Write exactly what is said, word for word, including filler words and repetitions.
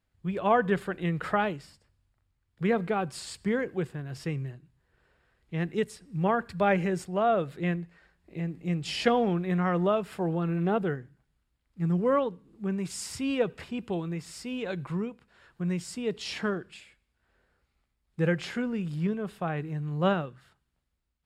We are different in Christ. We have God's Spirit within us, amen. And it's marked by His love and, and, and shown in our love for one another. In the world, when they see a people, when they see a group, when they see a church that are truly unified in love,